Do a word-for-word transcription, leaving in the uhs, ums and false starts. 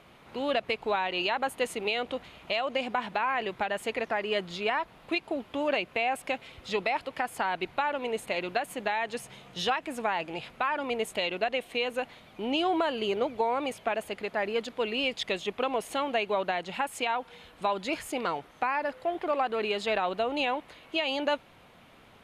Agricultura, Pecuária e Abastecimento, Helder Barbalho para a Secretaria de Aquicultura e Pesca, Gilberto Kassab para o Ministério das Cidades, Jacques Wagner para o Ministério da Defesa, Nilma Lino Gomes para a Secretaria de Políticas de Promoção da Igualdade Racial, Valdir Simão para a Controladoria Geral da União e ainda